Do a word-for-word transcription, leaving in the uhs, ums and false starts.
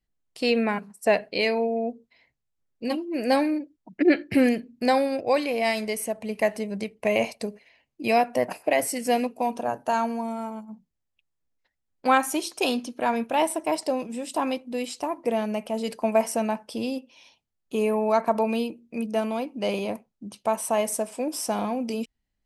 Que massa. Eu não, não, não olhei ainda esse aplicativo de perto e eu até tô precisando contratar uma, um assistente para mim, para essa questão justamente do Instagram, né? Que a gente conversando aqui, eu acabou me, me dando uma ideia de passar essa função